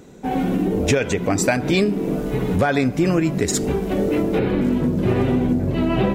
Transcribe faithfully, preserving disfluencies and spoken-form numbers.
George Constantin, Valentin Uritescu.